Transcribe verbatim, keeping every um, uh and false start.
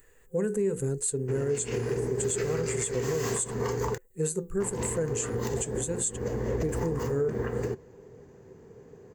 One of the events in Mary's life which astonishes her most is the perfect friendship which exists between her